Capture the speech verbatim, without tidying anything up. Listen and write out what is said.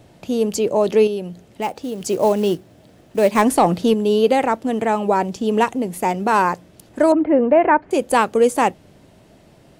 ทีม Geodream และทีม Geonic โดยทั้งสองทีมนี้ได้รับเงินรางวัลทีมละ หนึ่งแสน บาทรวมถึงได้รับสิทธิ์จากบริษัท